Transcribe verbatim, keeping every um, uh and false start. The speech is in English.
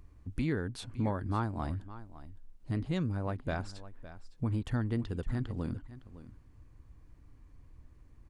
Beards, more in my line, and him I liked best when he turned into the Pantaloon.